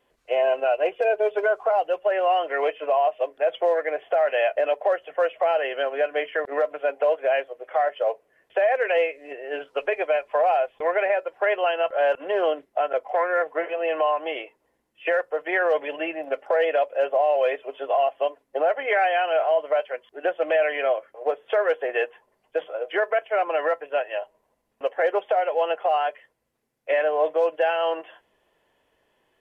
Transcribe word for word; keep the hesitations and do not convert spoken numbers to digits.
And uh, they said if there's a good crowd, they'll play longer, which is awesome. That's where we're going to start at. And, of course, the first Friday event, we got to make sure we represent those guys with the car show. Saturday is the big event for us. We're going to have the parade line up at noon on the corner of Greeley and Maumee. Sheriff Revere will be leading the parade up, as always, which is awesome. And every year I honor all the veterans. It doesn't matter, you know, what service they did. Just if you're a veteran, I'm going to represent you. The parade will start at one o'clock, and it will go down